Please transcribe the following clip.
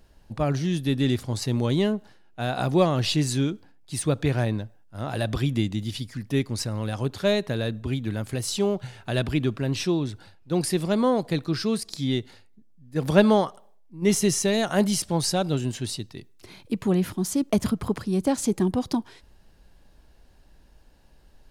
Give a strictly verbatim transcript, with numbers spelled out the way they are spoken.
On parle juste d'aider les Français moyens à avoir un chez eux qui soit pérenne, hein, à l'abri des, des difficultés concernant la retraite, à l'abri de l'inflation, à l'abri de plein de choses. Donc c'est vraiment quelque chose qui est vraiment nécessaire, indispensable dans une société. Et pour les Français, être propriétaire, c'est important.